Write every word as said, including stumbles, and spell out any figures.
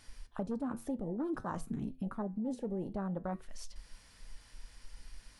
I did not sleep a wink last night and crawled miserably down to breakfast.